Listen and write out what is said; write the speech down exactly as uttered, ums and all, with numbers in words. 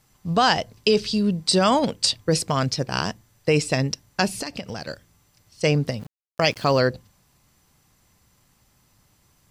But if you don't respond to that, they send a second letter. Same thing, bright colored.